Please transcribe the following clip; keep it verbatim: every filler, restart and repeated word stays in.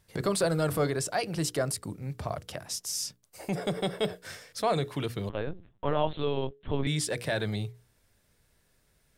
Willkommen zu einer neuen Folge des eigentlich ganz guten Podcasts. Es war eine coole Filmreihe. Und auch so Police Academy.